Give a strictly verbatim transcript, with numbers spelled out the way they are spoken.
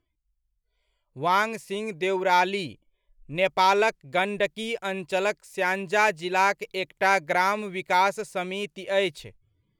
वाङसिङ देउराली नेपालक गण्डकी अञ्चलक स्याङ्जा जिलाक एकटा ग्राम विकास समिति अछि।